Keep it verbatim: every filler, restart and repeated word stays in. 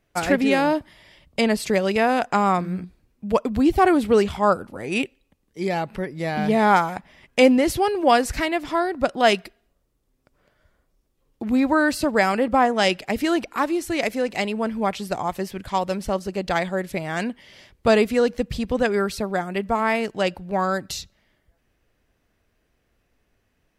uh, trivia in Australia. Um, mm-hmm. we thought it was really hard, right? Yeah, per, yeah, yeah. And this one was kind of hard, but like we were surrounded by like I feel like obviously I feel like anyone who watches The Office would call themselves like a diehard fan, but I feel like the people that we were surrounded by like weren't